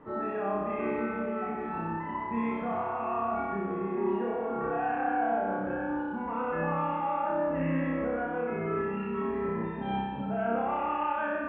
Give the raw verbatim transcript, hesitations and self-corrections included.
Still peace, because to me you're blessed. My heart declares thee that I